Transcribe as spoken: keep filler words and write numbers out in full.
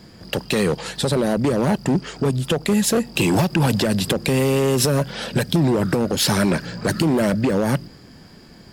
tokeo. Sasa naambia watu wajitokeze, ki watu hajajitokeza lakini wadogo sana, lakini naambia watu